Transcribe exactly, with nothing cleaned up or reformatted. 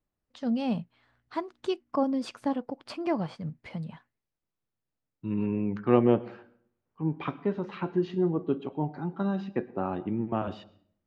중에 한 끼거는 식사를 꼭 챙겨 가시는 편이야. 음, 그러면, 그럼 밖에서 사 드시는 것도 조금 깐깐하시겠다, 입맛이.